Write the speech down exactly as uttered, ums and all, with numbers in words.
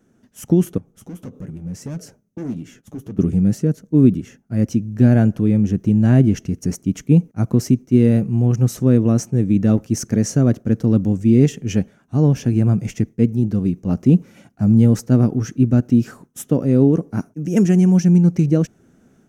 Skús to. Skús to prvý mesiac, uvidíš. Skús to druhý mesiac, uvidíš. A ja ti garantujem, že ty nájdeš tie cestičky, ako si tie možno svoje vlastné výdavky skresávať preto, lebo vieš, že haló, však ja mám ešte päť dní do výplaty a mne ostáva už iba tých sto eur a viem, že nemôžem minúť tých ďalších.